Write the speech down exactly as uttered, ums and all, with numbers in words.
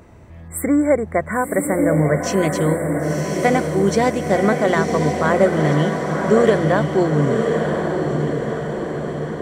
శ్రీహరి కథా ప్రసంగము వచ్చినచో తన పూజాది కర్మకలాపము పాడగునని దూరంగా పోవును.